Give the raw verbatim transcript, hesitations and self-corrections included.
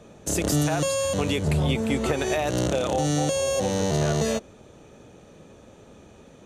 Six tabs, and you, you, you can add uh, all, all, all the tabs.